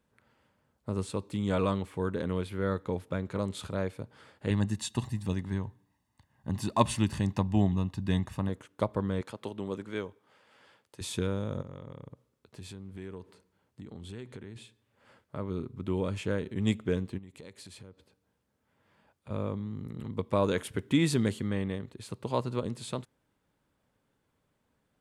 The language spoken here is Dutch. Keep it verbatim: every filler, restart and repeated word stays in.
Nou, dat is al tien jaar lang voor de N O S werken of bij een krant schrijven. Hé, hey, maar dit is toch niet wat ik wil. En het is absoluut geen taboe om dan te denken van... ik kap ermee, ik ga toch doen wat ik wil. Het is, uh, het is een wereld die onzeker is. Maar ik bedoel, als jij uniek bent, unieke access hebt... Um, een bepaalde expertise met je meeneemt... is dat toch altijd wel interessant.